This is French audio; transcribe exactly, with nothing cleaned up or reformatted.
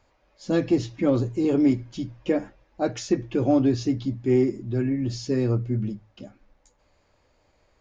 Cinq espions hermétiques accepteront de s'équiper de l'ulcère public.